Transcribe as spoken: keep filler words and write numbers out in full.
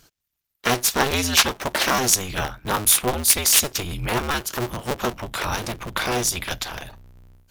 Als walisischer Pokalsieger nahm Swansea City mehrmals am Europapokal der Pokalsieger teil.